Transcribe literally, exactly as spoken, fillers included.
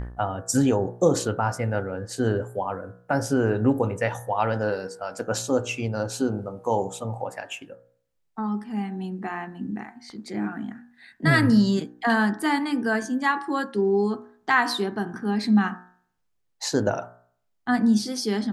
呃，只有二十八%的人是华人，但是如果你在华人的呃这个社区呢，是能够生活下去的。OK， 明白明白，是这样呀。那你、嗯、呃在那个新加坡读大学本科是吗？是的。啊、呃，你是学什么？